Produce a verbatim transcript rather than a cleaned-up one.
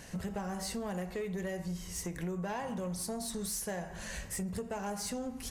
Une préparation à l'accueil de la vie, c'est global dans le sens où ça, c'est une préparation qui